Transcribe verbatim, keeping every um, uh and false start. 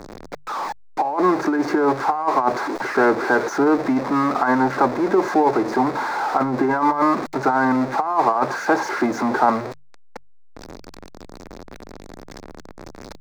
Ordentliche Fahrradstellplätze bieten eine stabile Vorrichtung, an der man sein Fahrrad festschließen kann.